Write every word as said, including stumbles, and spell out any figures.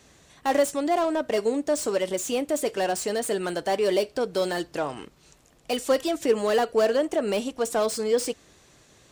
al responder a una pregunta sobre recientes declaraciones del mandatario electo Donald Trump. Él fue quien firmó el acuerdo entre México, Estados Unidos y